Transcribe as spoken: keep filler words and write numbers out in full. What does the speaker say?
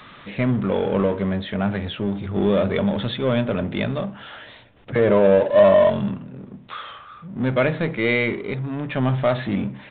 ejemplo, o lo que mencionas de Jesús y Judas, digamos, o sea, sí, obviamente lo entiendo, pero um, me parece que es mucho más fácil